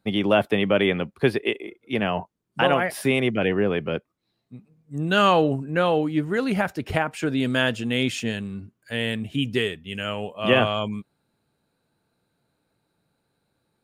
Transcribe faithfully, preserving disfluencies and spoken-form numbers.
think he left anybody in the because it, you know well, I don't I, see anybody really, but no, no, you really have to capture the imagination, and he did. You know, yeah. Um,